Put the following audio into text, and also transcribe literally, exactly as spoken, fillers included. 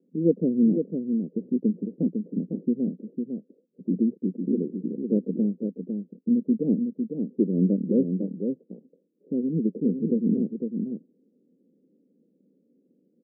What telling me, what telling me to sleep into the something to myself, you right, you right. If you do speak, you really, you really got the dance, got the dance. And if you don't, and if you don't, you then don't work, and don't work for it. So we need a clear, it doesn't matter, it doesn't matter.